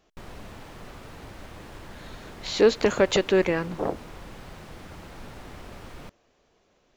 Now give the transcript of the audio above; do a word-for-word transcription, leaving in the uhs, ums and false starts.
сестры хачатурян